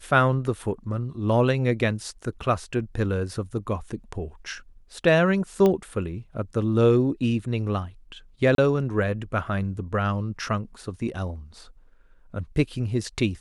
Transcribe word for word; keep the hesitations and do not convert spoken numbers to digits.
found the footman lolling against the clustered pillars of the Gothic porch, staring thoughtfully at the low evening light, yellow and red behind the brown trunks of the elms, and picking his teeth